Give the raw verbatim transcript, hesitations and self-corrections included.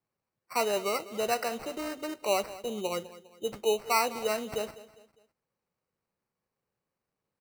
However, there are considerable costs involved which go far beyond just